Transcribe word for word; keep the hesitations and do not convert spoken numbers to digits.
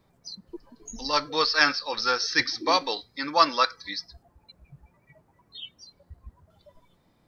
Lock both ends of the sixth bubble in one lock twist.